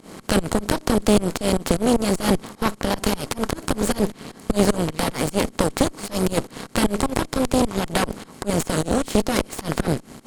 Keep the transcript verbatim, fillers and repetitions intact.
cần cung cấp thông tin trên chứng minh nhân dân hoặc là thẻ căn cước công dân. Người dùng là đại diện tổ chức doanh nghiệp cần cung cấp thông tin hoạt động, quyền sở hữu trí tuệ sản phẩm.